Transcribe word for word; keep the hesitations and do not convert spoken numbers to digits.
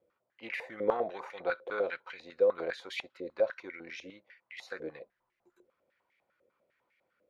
Il fut membre fondateur et président de la Société d'archéologie du Saguenay.